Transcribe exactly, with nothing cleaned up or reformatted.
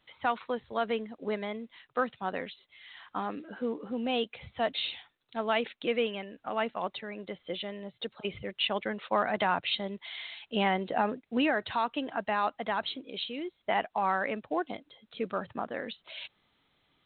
selfless, loving women, birth mothers, um, who, who make such a life-giving and a life-altering decision is to place their children for adoption. And um, we are talking about adoption issues that are important to birth mothers.